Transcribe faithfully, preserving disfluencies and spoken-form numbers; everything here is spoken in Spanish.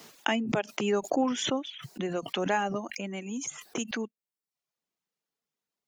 Ha impartido cursos de doctorado en el Institut